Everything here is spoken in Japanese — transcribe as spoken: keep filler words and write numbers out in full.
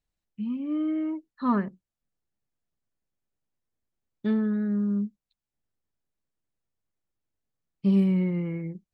ええ、はい。うーん。へえ。